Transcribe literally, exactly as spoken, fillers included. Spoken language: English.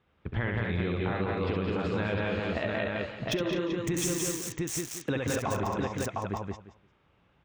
Apparently, you know, Joe was now. Joe, this is, this is, like, obviously, like, obviously.